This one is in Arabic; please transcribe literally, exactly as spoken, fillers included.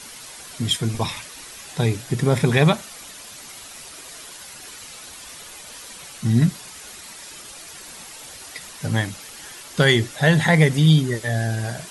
مش في البحر. طيب بتبقى في الغابة؟ مم. تمام. طيب هل الحاجة دي آه